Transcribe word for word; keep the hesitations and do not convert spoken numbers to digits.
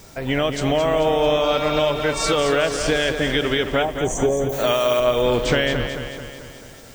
You know, tomorrow, uh, I don't know if it's a rest day. I think it'll be a practice day. Uh, we'll train.